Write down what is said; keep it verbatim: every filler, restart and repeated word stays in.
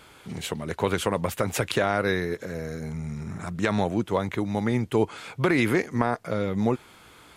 insomma le cose sono abbastanza chiare. Eh, abbiamo avuto anche un momento breve ma eh, molto